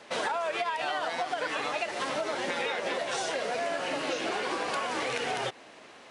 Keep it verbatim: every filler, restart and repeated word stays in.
Oh yeah, I know. Hold on. I gotta, hold on.